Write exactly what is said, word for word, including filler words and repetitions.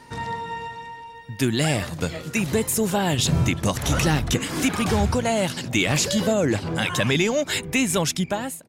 De l'herbe, des bêtes sauvages, des portes qui claquent, des brigands en colère, des haches qui volent, un caméléon, des anges qui passent...